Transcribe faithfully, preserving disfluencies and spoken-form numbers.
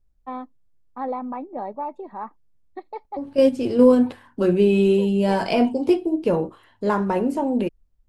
À, à, làm bánh gửi qua chứ hả? Ok chị luôn, bởi vì à, em cũng thích kiểu làm bánh xong để